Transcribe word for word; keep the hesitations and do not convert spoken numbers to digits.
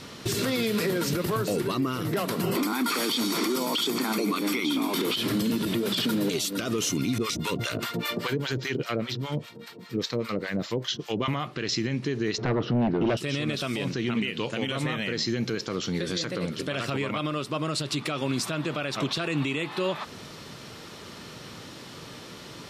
Theme is diversity. Obama. Government. I'm president. We'll all sit down together and solve this. We need to do it sooner. Estados Unidos vota. Podemos decir ahora mismo, lo está dando la cadena Fox, Obama, presidente de Estados Unidos. Y la C N N también. once y un también, minuto. También Obama, presidente de Estados Unidos. Presidente. Exactamente. Espera, Javier, Obama. vámonos, vámonos a Chicago un instante para escuchar en directo